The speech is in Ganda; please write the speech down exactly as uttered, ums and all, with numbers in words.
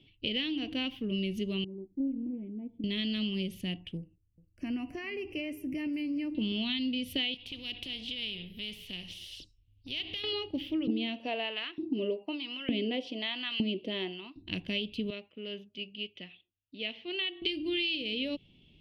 era nga kaafulumizibwa mu lukumi mu lwenda kinaana mu esatu. Kano kaali keesigamye nnyo ku muwandiisi ayitibwa Tajeyi Vesas. Yaddamu okufulumya akalala mu lukumi mu lwenda kinaana mu etaano akayitibwa Closed Guitar. Yafuna diguli eyo